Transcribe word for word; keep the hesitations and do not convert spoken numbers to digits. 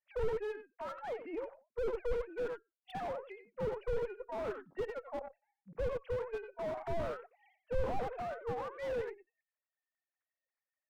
choices are ideal. Those choices are challenging. Those choices are difficult. Those choices are hard. So I'm not your married.